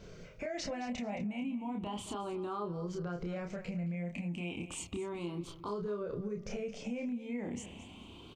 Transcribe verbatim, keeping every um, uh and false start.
Harris went on to write many more best-selling novels about the African American gay experience, although it would take him years